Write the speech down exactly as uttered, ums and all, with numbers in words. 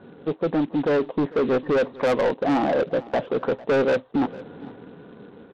There's been some very key figures who have struggled, uh, especially Chris Davis.